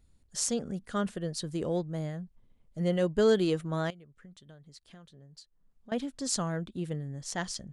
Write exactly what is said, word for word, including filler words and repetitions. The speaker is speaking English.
The saintly confidence of the old man, and the nobility of mind imprinted on his countenance, might have disarmed even an assassin.